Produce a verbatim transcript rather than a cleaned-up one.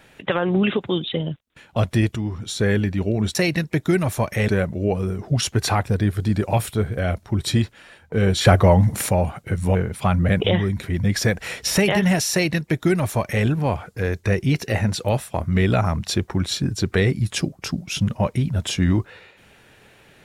der var en mulig forbrydelse her. Og det, du sagde lidt ironisk, sag, den begynder for alle ordet husbetragter det, fordi det ofte er politi-jargon for øh, fra en mand ja. mod en kvinde, ikke sandt? Sag, ja. Den her sag, den begynder for alvor, øh, da et af hans ofre melder ham til politiet tilbage i to tusind og enogtyve.